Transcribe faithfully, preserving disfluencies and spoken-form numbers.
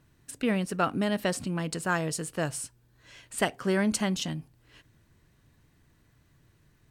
experience about manifesting my desires is this: set clear intention.